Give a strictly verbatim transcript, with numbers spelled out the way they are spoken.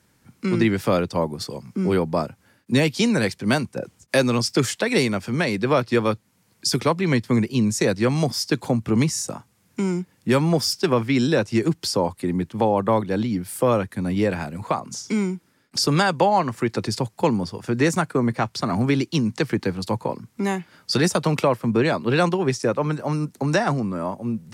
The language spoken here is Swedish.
mm. och driver företag och så mm. och jobbar. När jag gick in i det här experimentet, en av de största grejerna för mig, det var att jag var, såklart blir man ju tvungen att inse att jag måste kompromissa. Mm. Jag måste vara villig att ge upp saker i mitt vardagliga liv för att kunna ge det här en chans. Mm. Så med barn och flytta till Stockholm och så, för det snackade vi med kapsarna, hon ville inte flytta ifrån Stockholm. Nej. Så det satt hon klart från början. Och redan då visste jag att om, om, om det är hon och jag, om